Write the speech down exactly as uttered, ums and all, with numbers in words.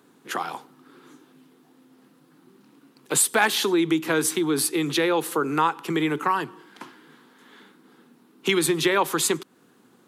trial. Especially because he was in jail for not committing a crime. He was in jail for simply